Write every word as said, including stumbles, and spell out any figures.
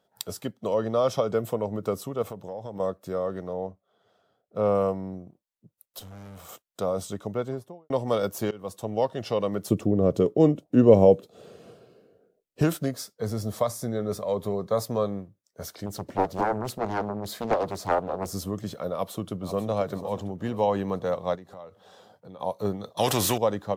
Es gibt einen Originalschalldämpfer noch mit dazu, der Verbrauchermarkt, ja genau. Ähm, da ist die komplette Historie nochmal erzählt, was Tom Walkinshaw damit zu tun hatte und überhaupt. Hilft nichts, es ist ein faszinierendes Auto, dass man, das klingt so platt, ja, muss man haben, man muss viele Autos haben, aber es ist wirklich eine absolute Besonderheit im Automobilbau, jemand, der radikal ein Auto so radikal